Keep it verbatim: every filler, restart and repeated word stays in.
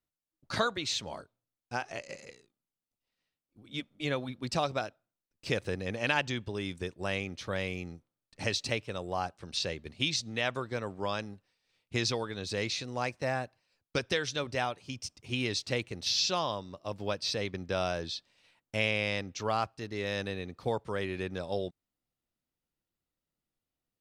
Kirby Smart. Uh, you you know, we, we talk about Kiffin, and, and I do believe that Lane Train has taken a lot from Saban. He's never going to run his organization like that, but there's no doubt he he has taken some of what Saban does and dropped it in and incorporated it into old